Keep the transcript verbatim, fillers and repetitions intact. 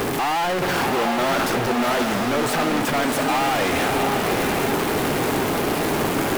I will not deny you. Notice how many times I